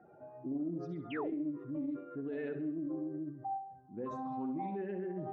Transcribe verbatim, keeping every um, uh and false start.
und sie weint mit Tränen, wärst Cholile